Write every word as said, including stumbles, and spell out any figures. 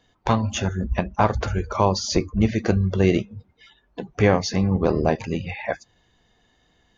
Puncture an artery causes significant bleeding; the piercing will likely have